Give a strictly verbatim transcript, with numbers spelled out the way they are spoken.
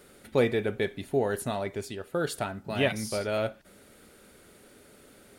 played it a bit before. It's not like this is your first time playing, yes. but uh,